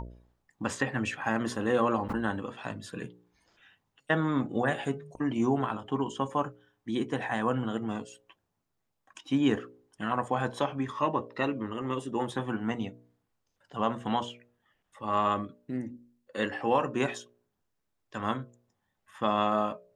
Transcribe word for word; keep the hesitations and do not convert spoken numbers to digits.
بس إحنا مش في حياة مثالية ولا عمرنا هنبقى في حياة مثالية. كام واحد كل يوم على طرق سفر بيقتل حيوان من غير ما يقصد؟ كتير. يعني أعرف واحد صاحبي خبط كلب من غير ما يقصد وهو مسافر المنيا، تمام، في مصر. فالحوار مم. بيحصل، تمام. ف